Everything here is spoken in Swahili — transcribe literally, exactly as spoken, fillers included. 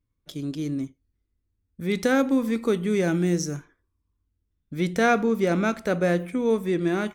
kingine. Vitabu viko juu ya meza. Vitabu vya maktaba ya chuo vimeachwa